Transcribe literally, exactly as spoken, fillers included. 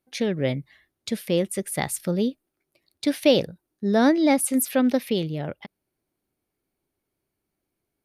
children to fail successfully? To fail, learn lessons from the failure